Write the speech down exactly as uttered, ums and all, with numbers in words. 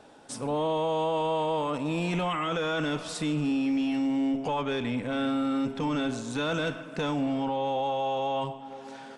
إسرائيل على نفسه من قبل أن تنزل التوراة